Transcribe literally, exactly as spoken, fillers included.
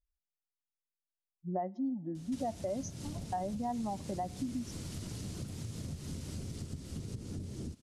La ville de Budapest a également fait l'acquisition